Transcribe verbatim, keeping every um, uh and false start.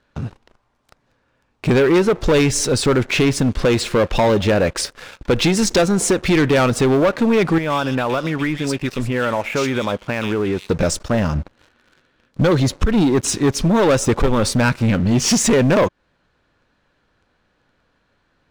Okay, there is a place, a sort of chastened place for apologetics. But Jesus doesn't sit Peter down and say, well, what can we agree on? And now let me reason with you from here, and I'll show you that my plan really is the best plan. No, he's pretty, it's it's more or less the equivalent of smacking him. He's just saying, no.